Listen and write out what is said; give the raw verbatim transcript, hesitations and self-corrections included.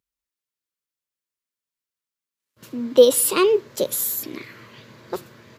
this and this now.